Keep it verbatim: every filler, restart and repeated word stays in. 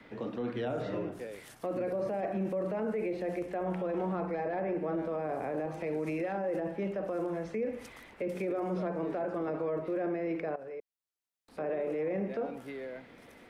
El control que hace. Okay. Otra cosa importante que ya que estamos podemos aclarar en cuanto a, a la seguridad de la fiesta, podemos decir, es que vamos a contar con la cobertura médica de, para el evento.